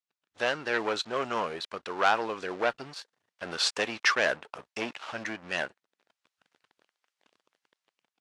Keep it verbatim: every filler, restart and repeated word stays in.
Then there was no noise but the rattle of their weapons and the steady tread of eight hundred men.